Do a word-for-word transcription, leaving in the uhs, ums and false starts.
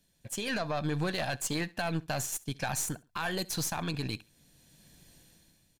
erzählt, aber mir wurde erzählt dann, dass die Klassen alle zusammengelegt